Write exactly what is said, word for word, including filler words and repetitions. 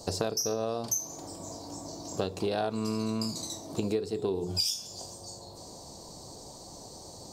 geser ke bagian pinggir situ.